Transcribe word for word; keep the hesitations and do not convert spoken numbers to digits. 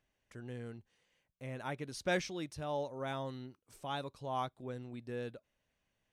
afternoon. And I could especially tell around five o'clock when we did